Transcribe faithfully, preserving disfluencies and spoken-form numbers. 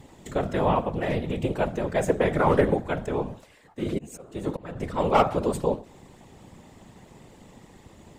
करते हो, आप अपने एडिटिंग करते हो, कैसे बैकग्राउंड रिमूव करते हो, तो इन सब चीज़ों को मैं दिखाऊंगा आपको दोस्तों।